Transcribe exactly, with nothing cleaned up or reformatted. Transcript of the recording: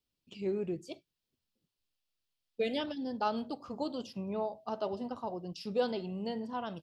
게으르지? 왜냐면은 나는 또 그것도 중요하다고 생각하거든. 주변에 있는 사람이